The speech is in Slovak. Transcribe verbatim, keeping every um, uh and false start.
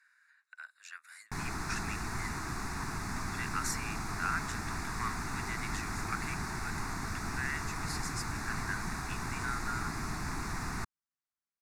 že výbušný je asi tak, že toto mám uvedené, že v akejkoľvek kultúre, či by ste sa spýtali na Indiána,